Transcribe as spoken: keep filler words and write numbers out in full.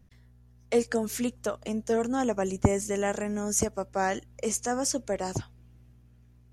El conflicto en torno a la validez de la renuncia papal estaba superado.